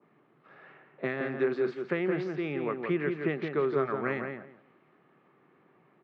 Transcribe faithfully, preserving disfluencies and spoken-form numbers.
And there's this famous scene where Peter Finch goes on a rant.